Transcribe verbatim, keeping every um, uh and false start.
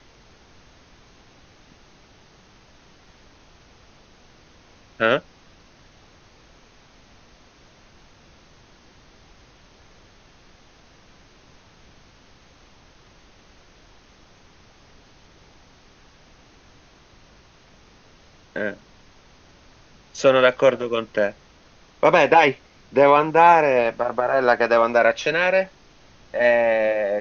Eh? Eh, sono d'accordo con te. Vabbè, dai, devo andare, Barbarella, che devo andare a cenare. Eh,